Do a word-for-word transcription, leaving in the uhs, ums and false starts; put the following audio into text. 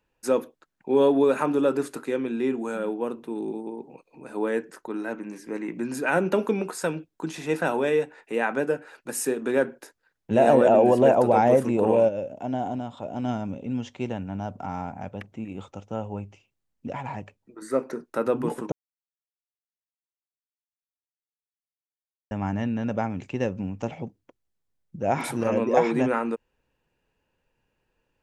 بالظبط. و- والحمد لله ضفت قيام الليل و- وبرضه هوايات كلها بالنسبة لي، بالنسبة انت ممكن ممكن ما تكونش شايفها هواية، هي عبادة، بس بجد هي لا هواية آه، بالنسبة والله لي او التدبر في عادي هو. القرآن. انا انا خ- انا ايه المشكله ان انا ابقى عبادتي اخترتها هوايتي؟ دي احلى حاجه. بالظبط التدبر في القرآن. نقطه. ده معناه ان انا بعمل كده بمنتهى الحب. ده سبحان احلى، دي الله، ودي احلى. من عند